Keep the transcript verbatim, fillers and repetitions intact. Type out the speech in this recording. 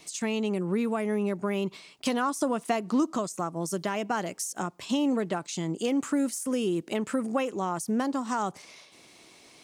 training and rewiring your brain can also affect glucose levels of diabetics, uh, pain reduction, improved sleep, improved weight loss, mental health.